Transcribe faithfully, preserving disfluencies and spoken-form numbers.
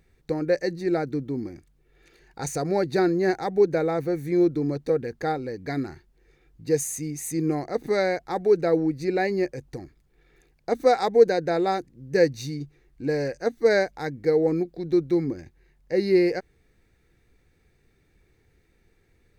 tɔ̃ ɖe edzi la dodome. Asamoah Gyan nye abodala veviwo dometɔ ɖeka le Ghana. Dzesi si nɔ eƒe abodawu dzi lae nye etɔ̃. Eƒe abodada la de dzi le eƒe agewɔnukudodo me eye